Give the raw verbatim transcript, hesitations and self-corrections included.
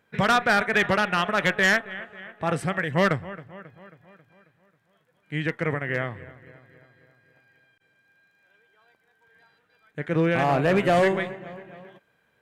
बड़ा पैर करे बड़ा नामड़ा खट्टिया पर सामने हुण की चक्कर बन गया एक दो ले भी जाओ